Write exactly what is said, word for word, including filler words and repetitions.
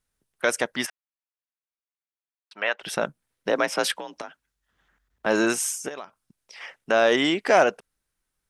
Por causa que a pista é metros, sabe? Daí é mais fácil de contar. Mas às vezes, sei lá. Daí, cara.